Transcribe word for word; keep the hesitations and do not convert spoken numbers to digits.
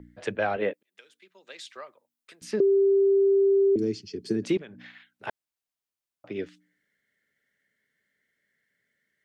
That's about it. Those people, they struggle. Consistent relationships. And it's even a copy of